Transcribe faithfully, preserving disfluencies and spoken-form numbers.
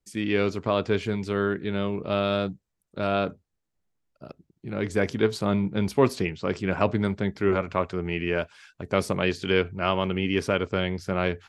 C E Os or politicians or, you know, uh, uh, uh, you know, executives on and sports teams, like, you know, helping them think through how to talk to the media. Like that was something I used to do. Now I'm on the media side of things, and I